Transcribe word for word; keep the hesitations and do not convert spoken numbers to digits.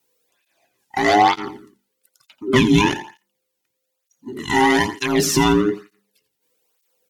Uh, but yeah, uh, there was some